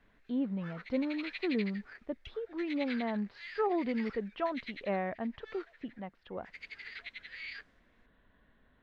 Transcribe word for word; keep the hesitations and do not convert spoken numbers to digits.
Evening at dinner in the saloon, the pea-green young man strolled in with a jaunty air and took his seat next to us.